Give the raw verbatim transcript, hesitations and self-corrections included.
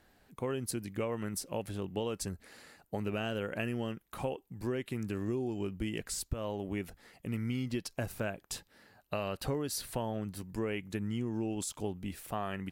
According to the government's official bulletin on the matter, anyone caught breaking the rule will be expelled with an immediate effect. Uh, tourists found to break the new rules could be fined